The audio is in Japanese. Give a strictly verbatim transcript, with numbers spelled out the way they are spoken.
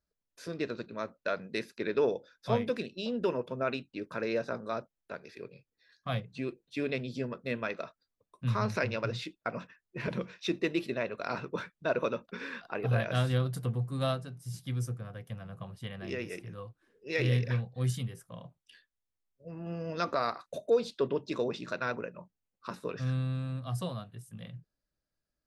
住んでた時もあったんですけれど、その時にインドの隣っていうカレー屋さんがあったんですよね。はい、じゅうねん、にじゅうねんまえが。関西にはまだし、うん、あのあの出店できてないのか、なるほど。ありがとうございます。はい、あいやちょっと僕がちょっと知識不足なだけなのかもしれないんですけど、いやいやいや、えー、でも美味しいんですか？うん、なんか、ココイチとどっちが美味しいかなぐらいの発想です。うーん、あ、そうなんですね。